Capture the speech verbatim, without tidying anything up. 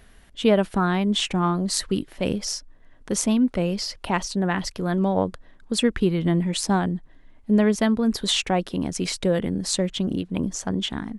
She had a fine, strong, sweet face. The same face, cast in a masculine mold, was repeated in her son, and the resemblance was striking as he stood in the searching evening sunshine.